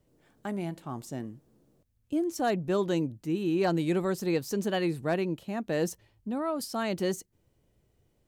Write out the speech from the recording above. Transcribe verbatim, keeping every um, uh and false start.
I'm Ann Thompson. Inside Building D on the University of Cincinnati's Reading campus, neuroscientists